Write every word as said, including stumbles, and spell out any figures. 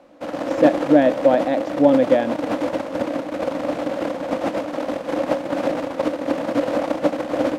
set red by X one again.